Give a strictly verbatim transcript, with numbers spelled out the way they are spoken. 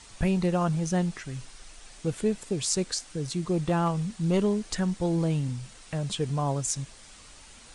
painted on his entry. "The fifth or sixth as you go down Middle Temple Lane," answered Mollison.